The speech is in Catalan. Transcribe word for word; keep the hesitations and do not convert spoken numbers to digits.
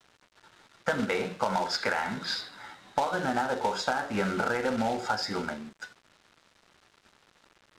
També, com els crancs, poden anar de costat i enrere molt fàcilment.